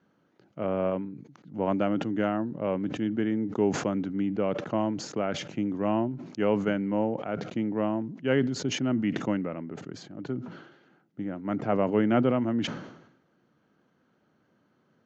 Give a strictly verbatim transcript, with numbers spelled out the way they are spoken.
واقعا دمتون گرم. میتونید برین گو فاند می دات کام اسلش کینگرام یا ونمو ات کینگرام یا اگه دوست داشتین هم بیت کوین برام بفرستین. میگم من توقعی ندارم، همیشه